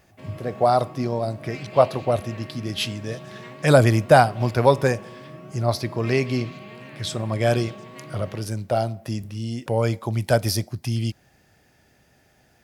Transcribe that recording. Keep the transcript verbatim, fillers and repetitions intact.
Tre quarti o anche i quattro quarti di chi decide, è la verità. Molte volte i nostri colleghi, che sono magari rappresentanti di poi comitati esecutivi,